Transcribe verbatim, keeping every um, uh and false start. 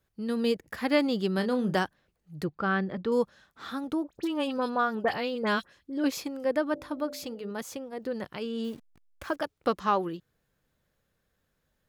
ꯅꯨꯃꯤꯠ ꯈꯔꯅꯤꯒꯤ ꯃꯅꯨꯡꯗ ꯗꯨꯀꯥꯟ ꯑꯗꯨ ꯍꯥꯡꯗꯣꯛꯇ꯭ꯔꯤꯉꯩ ꯃꯃꯥꯡꯗ ꯑꯩꯅ ꯂꯣꯏꯁꯤꯟꯒꯗꯕ ꯊꯕꯛꯁꯤꯡꯒꯤ ꯃꯁꯤꯡ ꯑꯗꯨꯅ ꯑꯩ ꯊꯀꯠꯄ ꯐꯥꯎꯔꯤ꯫